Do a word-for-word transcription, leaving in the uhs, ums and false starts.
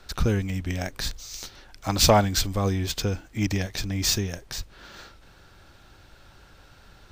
clearing E B X and assigning some values to E D X and E C X.